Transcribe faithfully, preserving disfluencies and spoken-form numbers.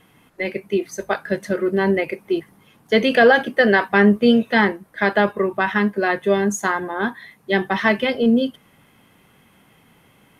Negatif, sebab keturunan negatif. Jadi kalau kita nak bandingkan kadar perubahan kelajuan sama, yang bahagian ini